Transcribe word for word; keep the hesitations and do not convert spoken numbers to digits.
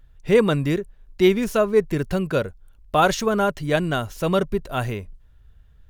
हे मंदिर तेविसावे तीर्थंकर पार्श्वनाथ यांना समर्पित आहे.